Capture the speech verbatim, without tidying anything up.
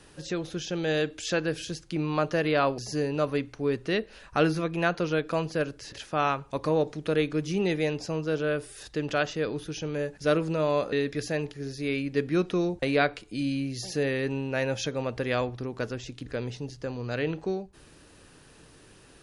Usłyszymy przede wszystkim materiał z nowej płyty, ale z uwagi na to, że koncert trwa około półtorej godziny, więc sądzę, że w tym czasie usłyszymy zarówno piosenki z jej debiutu, jak i z najnowszego materiału, który ukazał się kilka miesięcy temu na rynku.